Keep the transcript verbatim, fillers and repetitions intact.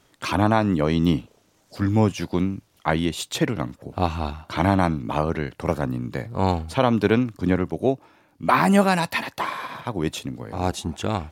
가난한 여인이 굶어 죽은 아이의 시체를 안고 아하. 가난한 마을을 돌아다니는데 어. 사람들은 그녀를 보고 마녀가 나타났다 하고 외치는 거예요. 아 진짜?